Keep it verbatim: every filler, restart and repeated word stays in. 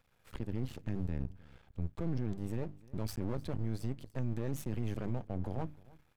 Friedrich Händel. Donc comme je le disais, dans ses Water Music, Händel s'érige vraiment en grand